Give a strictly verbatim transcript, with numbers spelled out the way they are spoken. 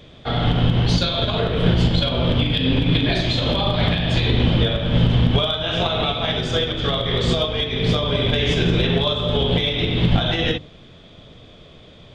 Sub color difference. So you can you can mess yourself up like that too. Yep. Well, and that's why when I painted the Seaman truck, it was so big and so many pieces, and it was full candy. I did it.